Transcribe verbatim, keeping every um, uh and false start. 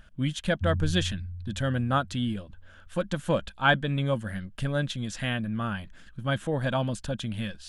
We each kept our position, determined not to yield. Foot to foot, I bending over him, clenching his hand in mine, with my forehead almost touching his.